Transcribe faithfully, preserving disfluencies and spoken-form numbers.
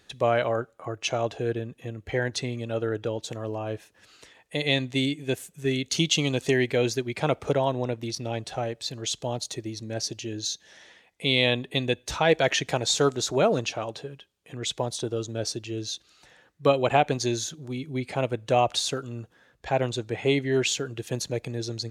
by our, our childhood and, and parenting and other adults in our life. And the, the the teaching and the theory goes that we kind of put on one of these nine types in response to these messages. And, and the type actually kind of served us well in childhood in response to those messages. But what happens is we, we kind of adopt certain patterns of behavior, certain defense mechanisms,